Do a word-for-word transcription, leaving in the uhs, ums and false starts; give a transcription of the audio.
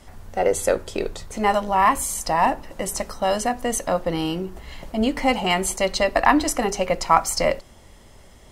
That is so cute. So now the last step is to close up this opening, and you could hand stitch it, but I'm just going to take a top stitch.